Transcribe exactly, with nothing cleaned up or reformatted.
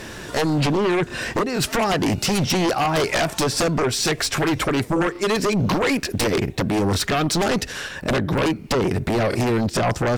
Engineer. It is Friday, T G I F, December sixth, twenty twenty-four. It is a great day to be a Wisconsinite and a great day to be out here in Southwest